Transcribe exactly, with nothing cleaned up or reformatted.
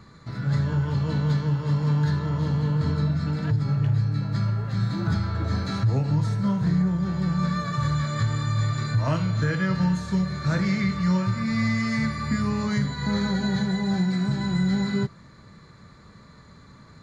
Somos novios, mantenemos un cariño limpio y puro.